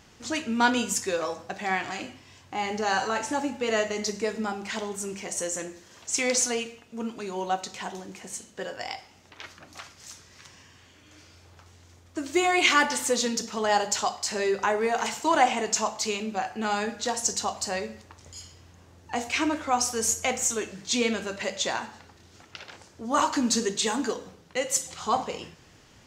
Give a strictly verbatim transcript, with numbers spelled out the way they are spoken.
complete mummy's girl, apparently, and uh, likes nothing better than to give mum cuddles and kisses, and seriously, wouldn't we all love to cuddle and kiss a bit of that? The very hard decision to pull out a top two. I, real, I thought I had a top ten, but no, just a top two. I've come across this absolute gem of a picture. Welcome to the jungle. It's Poppy.